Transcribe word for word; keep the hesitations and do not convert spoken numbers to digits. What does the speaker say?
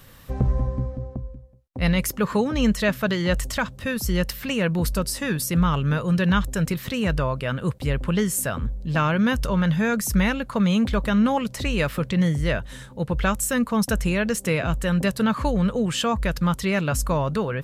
En explosion inträffade i ett trapphus i ett flerbostadshus i Malmö under natten till fredagen, uppger polisen. Larmet om en hög smäll kom in klockan tre fyrtionio och på platsen konstaterades det att en detonation orsakat materiella skador.